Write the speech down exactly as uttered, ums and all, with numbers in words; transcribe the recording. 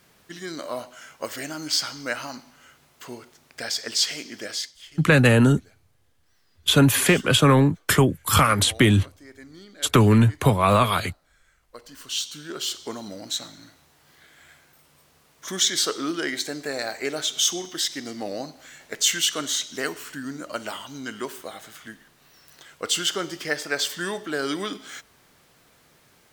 og, og vennerne sammen med ham på deres altan i deres kirke. Blandt andet sådan fem af sådan nogle klokranspil stående på rad og række. Og de forstyrres under morgensangen. Pludselig så ødelægges den der ellers solbeskinnede morgen af tyskernes lavtflyvende og larmende luftwaffefly. Og tyskerne de kaster deres flyveblade ud